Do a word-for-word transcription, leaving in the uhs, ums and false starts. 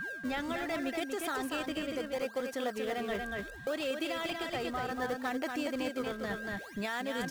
ഞങ്ങളുടെ മികച്ച സാങ്കേതിക വിദഗ്ധരെ കുറിച്ചുള്ള വിവരങ്ങൾ ഒരു എതിരാളിക്ക് കൈമാറുന്നത് കണ്ടെത്തിയതിനെ തുടർന്ന് ഞാനൊരു